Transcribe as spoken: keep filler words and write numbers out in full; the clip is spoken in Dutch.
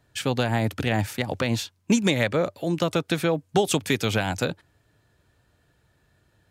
Dus wilde hij het bedrijf ja, opeens niet meer hebben, omdat er te veel bots op Twitter zaten.